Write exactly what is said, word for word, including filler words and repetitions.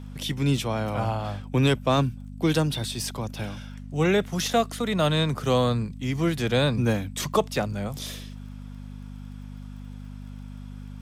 기분이 좋아요. 아. 오늘 밤 꿀잠 잘 수 있을 것 같아요. 원래 보시락 소리 나는 그런 이불들은 네. 두껍지 않나요?